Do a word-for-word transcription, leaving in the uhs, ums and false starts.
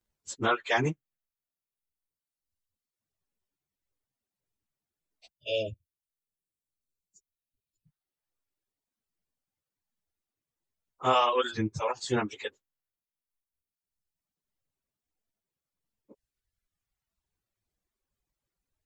اسمعك يعني. اه. اه، قول لي انت رحت فين قبل كده؟